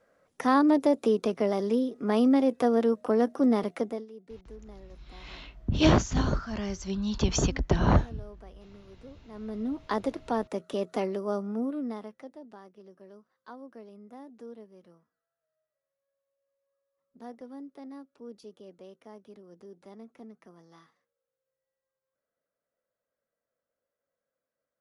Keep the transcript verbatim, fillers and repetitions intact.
ಕಾಮದ ತೀಟೆಗಳಲ್ಲಿ ಮೈಮರೆತವರು ಕೊಳಕು ನರಕದಲ್ಲಿ ಬಿದ್ದು ನರಳುತ್ತಾರೆ. Я сахара, извините, всегда. ಲೋಭ ಎನ್ನುವುದು ನಮ್ಮನ್ನು ಅಧಪಾತಕ್ಕೆ ತಳ್ಳುವ ಮೂರು ನರಕದ ಬಾಗಿಲುಗಳು, ಅವುಗಳಿಂದ ದೂರವಿರು. ಭಗವಂತನ ಪೂಜೆಗೆ ಬೇಕಾಗಿರುವುದು ಧನಕನಕವಲ್ಲ.